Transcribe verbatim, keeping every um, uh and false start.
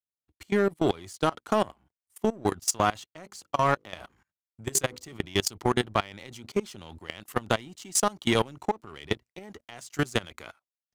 purevoice.com forward slash XRM. This activity is supported by an educational grant from Daiichi Sankyo Incorporated and AstraZeneca.